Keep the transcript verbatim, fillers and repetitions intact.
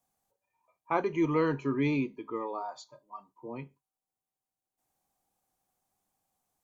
How did you learn to read? The girl asked at one point.